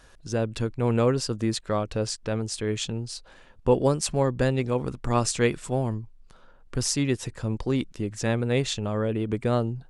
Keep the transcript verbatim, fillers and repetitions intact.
Zeb took no notice of these grotesque demonstrations, but once more bending over the prostrate form, proceeded to complete the examination already begun.